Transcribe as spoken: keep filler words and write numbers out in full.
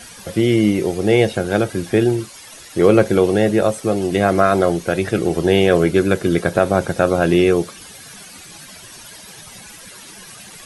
في أغنية شغالة في الفيلم، يقول لك الأغنية دي أصلا ليها معنى وتاريخ الأغنية، ويجيب لك اللي كتبها كتبها ليه.